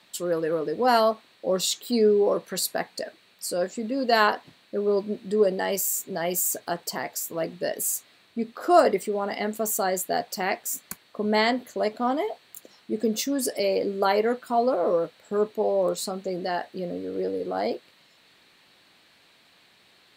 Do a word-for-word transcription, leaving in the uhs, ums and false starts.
really, really well, or skew or perspective. So if you do that, it will do a nice, nice uh, text like this. You could, if you want to emphasize that text, command click on it. You can choose a lighter color or a purple or something that you know you really like.